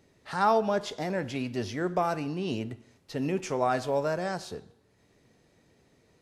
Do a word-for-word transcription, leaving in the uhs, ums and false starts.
How much energy does your body need to neutralize all that acid?